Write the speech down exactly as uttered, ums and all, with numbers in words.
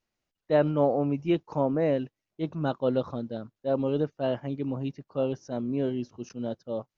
در ناامیدی کامل یک مقاله خواندم در مورد فرهنگ محیط کار سمی و ریزخشونت‌ها.